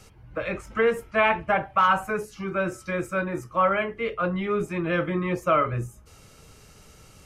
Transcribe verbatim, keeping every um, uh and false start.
The express track that passes through the station is currently unused in revenue service.